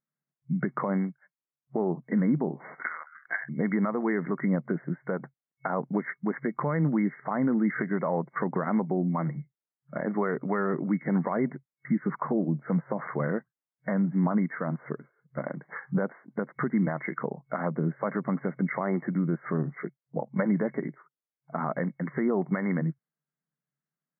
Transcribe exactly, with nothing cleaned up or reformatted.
Bitcoin, well, enables. Maybe another way of looking at this is that uh, with, with Bitcoin, we've finally figured out programmable money, right? Where, where we can write a piece of code, some software, and money transfers. Right? That's, that's pretty magical. Uh, the cypherpunks have been trying to do this for, for well, many decades, uh, and, and failed many, many